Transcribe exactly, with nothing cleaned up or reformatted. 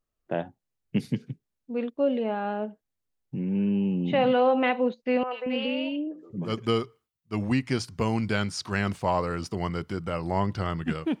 है। बिल्कुल यार। हम्म चलो मैं पूछती हूँ अभी। The, the the weakest bone dense grandfather is the one that did that a long time ago.